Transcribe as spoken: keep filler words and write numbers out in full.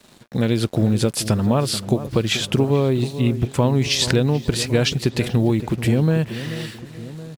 нали, за колонизацията на Марс, колко пари ще струва и, и буквално изчислено при сегашните технологии, които имаме,